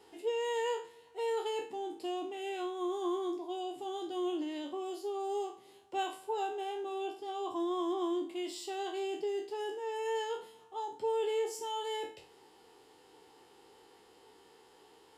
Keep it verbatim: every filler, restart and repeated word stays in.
rivières, elles répondent aux méandres, au vent dans les roseaux, parfois même au torrent qui charrie du tonnerre en polissant les pieds.